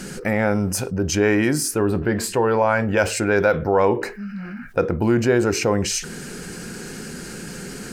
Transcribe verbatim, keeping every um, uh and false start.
and the Jays. There was a big storyline yesterday that broke mm-hmm. that the Blue Jays are showing sh-